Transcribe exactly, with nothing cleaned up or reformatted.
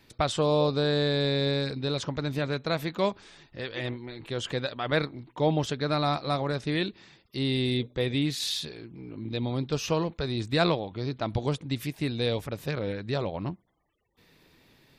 Paso de, de las competencias de tráfico, eh, eh, que os queda, a ver cómo se queda la, la Guardia Civil, y pedís, de momento solo pedís diálogo, que es decir, tampoco es difícil de ofrecer eh, diálogo, ¿no?